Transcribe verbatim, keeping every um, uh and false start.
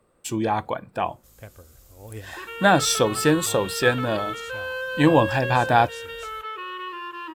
抒压管道。Oh, yeah. 那首先首先呢，因为我很害怕大家